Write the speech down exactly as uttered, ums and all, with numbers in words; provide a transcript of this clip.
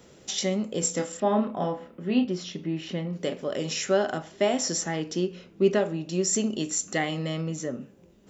is the form of redistribution that will ensure a fair society without reducing its dynamism.